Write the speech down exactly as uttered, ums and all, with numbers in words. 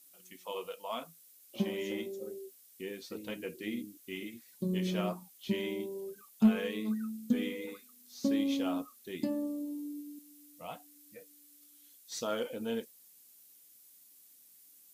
if you follow that line, G, yeah, so take that D, E, F sharp, G, A, B, C sharp, D, right? Yep. So, and then if